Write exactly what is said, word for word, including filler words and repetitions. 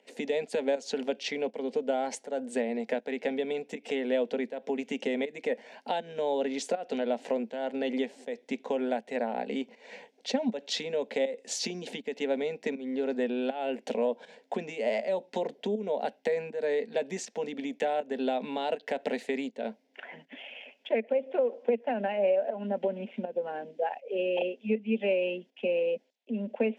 fidenza verso il vaccino prodotto da AstraZeneca per i cambiamenti che le autorità politiche e mediche hanno registrato nell'affrontarne gli effetti collaterali. C'è un vaccino che è significativamente migliore dell'altro, quindi è, è opportuno attendere la disponibilità della marca preferita? Cioè questo, questa è una, è una buonissima domanda e io direi che in questo